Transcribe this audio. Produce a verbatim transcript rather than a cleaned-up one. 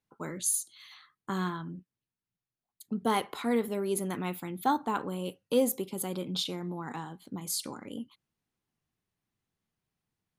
worse. Um, but part of the reason that my friend felt that way is because I didn't share more of my story.